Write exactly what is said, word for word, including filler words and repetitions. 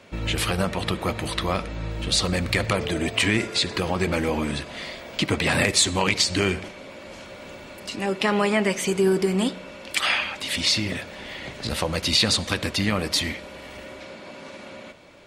Je ferais n'importe quoi pour toi. Je serais même capable de le tuer s'il te rendait malheureuse. Qui peut bien être ce Moritz deux? Tu n'as aucun moyen d'accéder aux données? ah, Difficile. Les informaticiens sont très tatillants là-dessus.